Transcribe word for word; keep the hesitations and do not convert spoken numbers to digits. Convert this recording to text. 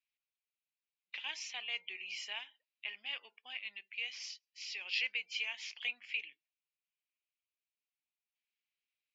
Grâce à l'aide de Lisa, elle met au point une pièce sur Jebedia Springfield.